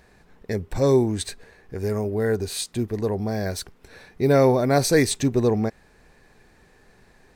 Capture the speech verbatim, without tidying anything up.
imposed if they don't wear the stupid little mask. You know, and I say stupid little mask.